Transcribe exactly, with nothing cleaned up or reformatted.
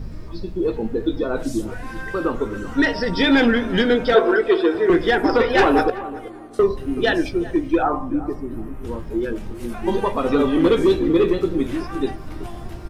Puisque tout est complet, que Dieu a la vie de moi. Pourquoi donc venir? Mais c'est Dieu même lui-même qui a voulu que Jésus revienne. Parce qu'il y a il y a des choses que Dieu a voulu que Jésus revienne. Pourquoi par exemple? J'aimerais bien que tu me dises